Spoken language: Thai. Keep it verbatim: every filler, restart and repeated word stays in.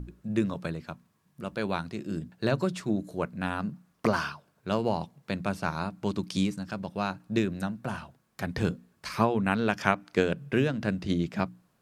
ดึงออกไปเลยครับแล้วไปวางที่อื่นแล้วก็ชูขวดน้ำเปล่าแล้วบอกเป็นภาษาโปรตุเกสนะครับบอกว่าดื่มน้ำเปล่ากันเถอะเท่านั้นล่ะครับเกิดเรื่องทันทีครับ